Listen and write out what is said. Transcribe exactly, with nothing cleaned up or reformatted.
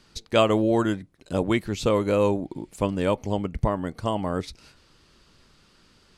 got awarded a week or so ago from the Oklahoma Department of Commerce